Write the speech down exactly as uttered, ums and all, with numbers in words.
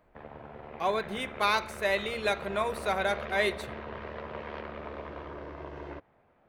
अवधी पाक शैली लखनउ सहरक अछि।